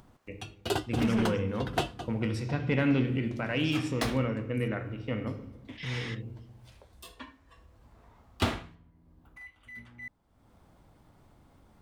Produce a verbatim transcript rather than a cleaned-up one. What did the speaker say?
de que no muere, ¿no? Como que los está esperando el, el paraíso, y bueno, depende de la religión, ¿no? Eh,